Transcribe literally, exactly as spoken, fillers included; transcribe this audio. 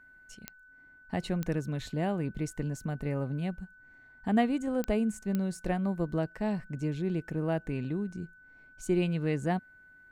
О чем ты размышляла и пристально смотрела в небо? Она видела таинственную страну в облаках, где жили крылатые люди, сиреневые замки,